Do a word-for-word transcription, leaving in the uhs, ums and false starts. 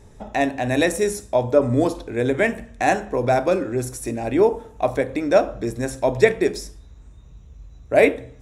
an analysis of the most relevant and probable risk scenario affecting the business objectives, right?